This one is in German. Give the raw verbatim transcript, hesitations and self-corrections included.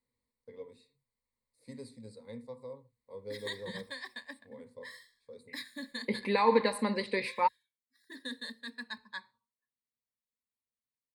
Wäre, glaube ich, vieles, vieles einfacher, aber wäre, glaube ich, auch einfach so einfach. Ich weiß nicht. Ich glaube, dass man sich durch Spaß